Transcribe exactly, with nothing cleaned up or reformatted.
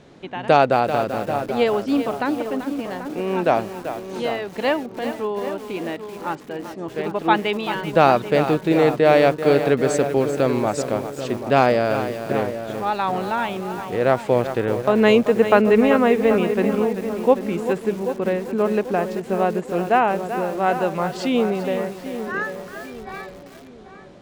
Da, da, da, da, da. E o zi importantă pentru tine? Da. E greu pentru tineri astăzi, nu știu, după pandemia? Da, pentru tineri de aia că trebuie să purtăm masca și de aia greu. Școala online? Era foarte rău. Înainte de pandemie am mai venit pentru copii să se bucure, lor le place să vadă soldați, să vadă mașinile.